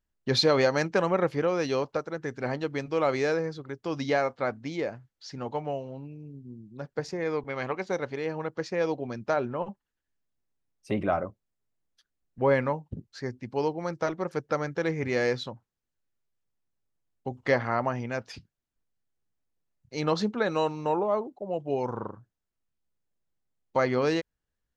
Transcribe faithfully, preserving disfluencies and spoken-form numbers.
Yo sé, obviamente no me refiero de yo estar treinta y tres años viendo la vida de Jesucristo día tras día, sino como un- una especie de, doc- me imagino que se refiere a una especie de documental, ¿no? Sí, claro. Bueno, si es tipo documental, perfectamente elegiría eso, porque ajá, imagínate. Y no simple, no, no lo hago como por, para yo de